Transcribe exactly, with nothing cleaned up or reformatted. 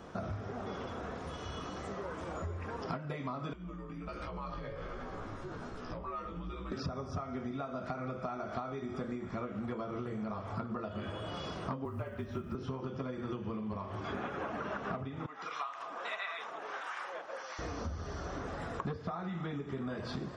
அண்டை மாநிலங்களுடைய இணக்கமாக தமிழ்நாடு முதலமைச்சர் அரசாங்கம் இல்லாத காரணத்தால காவேரி தண்ணீர் இங்க வரலைங்கிறான். அன்பழகன் அவங்க ஒட்டாட்டி சுத்த சோகத்துல இருந்தது புலம்புறான் அப்படின்னு விட்டுறலாம். இந்த ஸ்டாலின் மேலுக்கு என்னாச்சு?